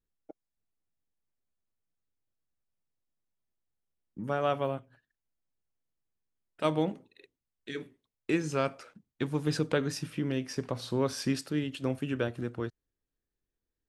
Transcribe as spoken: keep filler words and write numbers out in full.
Vai lá, vai lá. Tá bom. Eu... Exato. Eu vou ver se eu pego esse filme aí que você passou, assisto e te dou um feedback depois.